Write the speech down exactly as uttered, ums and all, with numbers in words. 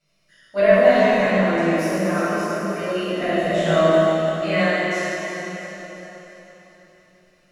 Whatever the heck I wanna do, so that was really beneficial, and